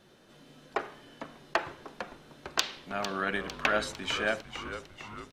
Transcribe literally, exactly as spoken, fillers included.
Now we're ready to press the shaft.